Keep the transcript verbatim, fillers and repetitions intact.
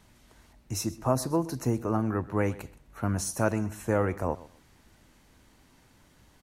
Is it possible to take a longer break from studying theoretical?